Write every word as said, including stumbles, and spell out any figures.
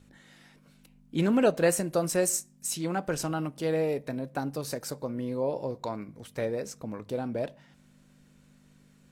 Y número tres, entonces, si una persona no quiere tener tanto sexo conmigo o con ustedes, como lo quieran ver,